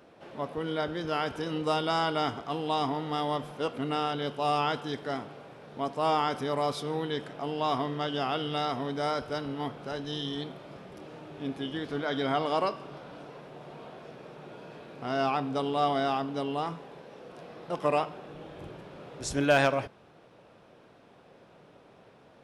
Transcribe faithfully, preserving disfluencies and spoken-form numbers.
وكل بدعة ضلالة. اللهم وفقنا لطاعتك وطاعة رسولك، اللهم اجعلنا هداة مهتدين. انت جئت لأجل هالغرض؟ يا عبد الله ويا عبد الله اقرأ. بسم الله الرحمن